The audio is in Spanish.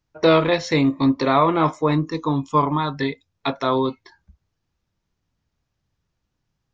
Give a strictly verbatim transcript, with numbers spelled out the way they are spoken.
torre se encontraba una fuente con forma de ataúd.